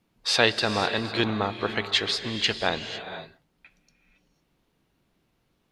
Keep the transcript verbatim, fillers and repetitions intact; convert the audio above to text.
Saitama and Gunma prefectures in Japan.